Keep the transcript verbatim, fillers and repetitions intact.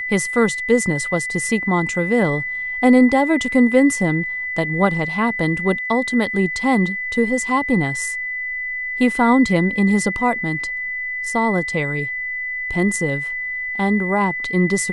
His first business was to seek Montraville and endeavor to convince him that what had happened would ultimately tend to his happiness. He found him in his apartment, solitary, pensive, and wrapped in disagreement.